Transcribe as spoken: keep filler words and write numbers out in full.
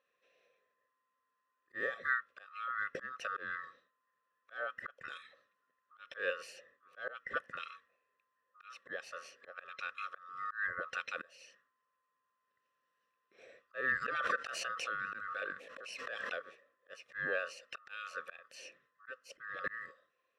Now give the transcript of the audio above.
Yeah, I can tell you very quickly. That is, very quickly. These places have a little avenue ridiculous. They will put us into the right perspective as far as today's events. It's really